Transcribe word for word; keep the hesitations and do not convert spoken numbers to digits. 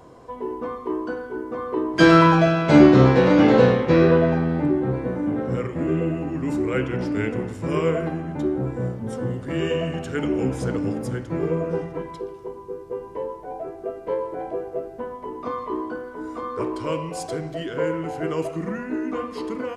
Herr Rudolf reitet spät und weit zum Rieten auf seine Hochzeit heut. Da tanzten die Elfen auf grünem Strand.